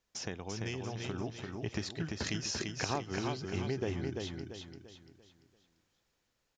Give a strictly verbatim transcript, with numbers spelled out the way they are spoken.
Celle Renée Lancelot était sculptrice, graveuse et médailleuse.